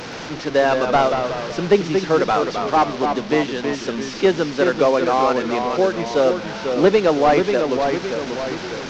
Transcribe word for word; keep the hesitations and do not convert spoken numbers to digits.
to them about some things he's heard about, some problems with divisions, some schisms that are going on, and the importance of living a life that looks good.